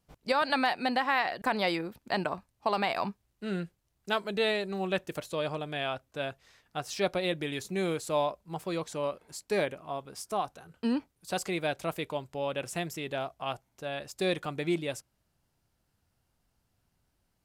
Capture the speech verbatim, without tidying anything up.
Ja, nej, men, men det här kan jag ju ändå hålla med om. Mm. Ja, men det är nog lätt att förstå. Jag håller med att, uh, att köpa elbil just nu, så man får ju också stöd av staten. Mm. Så här skriver Trafikon på deras hemsida att uh, stöd kan beviljas